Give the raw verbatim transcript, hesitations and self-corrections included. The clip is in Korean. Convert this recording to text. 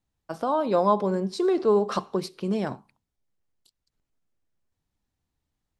가서 영화 보는 취미도 갖고 싶긴 해요.